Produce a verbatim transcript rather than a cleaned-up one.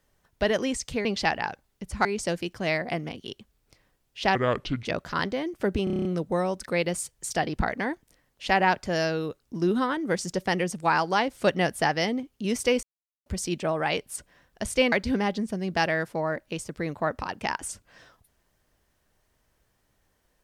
But at least caring shout out. It's Hari, Sophie, Claire, and Maggie. Shout out to Joe Condon for being the world's greatest study partner. Shout out to Lujan versus Defenders of Wildlife, footnote seven. You stay procedural rights. A standard to imagine something better for a Supreme Court podcast.